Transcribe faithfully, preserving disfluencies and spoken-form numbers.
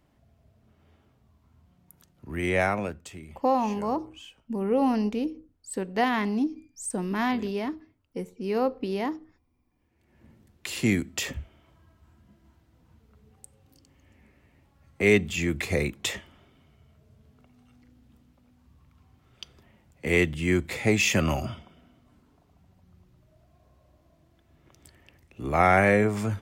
Reality Congo, shows. Burundi, Sudani, Somalia, Ethiopia. Cute. Educate. Educational. Live